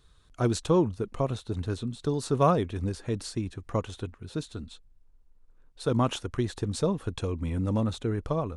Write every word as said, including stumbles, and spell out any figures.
I was told that Protestantism still survived in this head seat of Protestant resistance. So much the priest himself had told me in the monastery parlour.